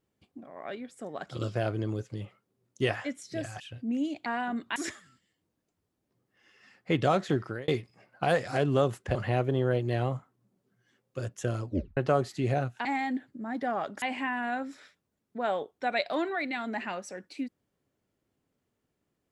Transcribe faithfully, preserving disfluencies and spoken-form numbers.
Oh, you're so lucky. I love having him with me. Yeah. It's just yeah. me. Um, hey, dogs are great. I, I love pet. I don't have any right now. But uh, what dogs do you have? And my dogs. I have, well, that I own right now in the house are two